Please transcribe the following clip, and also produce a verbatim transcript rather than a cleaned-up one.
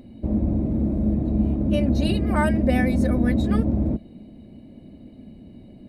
In Gene Roddenberry's original